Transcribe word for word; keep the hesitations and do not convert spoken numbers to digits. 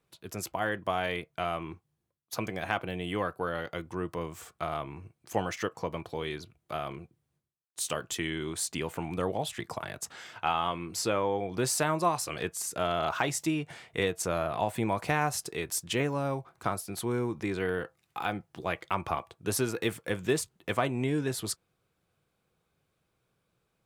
it's inspired by um, something that happened in New York, where a, a group of um, former strip club employees um, start to steal from their Wall Street clients. Um, so this sounds awesome. It's uh, heisty. It's uh, all female cast. It's J-Lo, Constance Wu. These are I'm like I'm pumped. This is if if this if I knew this was